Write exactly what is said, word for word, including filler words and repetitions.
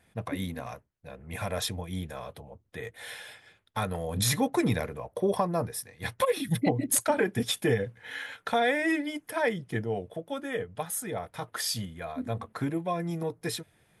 なんかいいな、あの見晴らしもいいなと思って、あの、地獄になるのは後半なんですね。やっぱりもう疲れてきて、帰りたいけど、ここでバスやタクシーやなんか車に乗ってしまう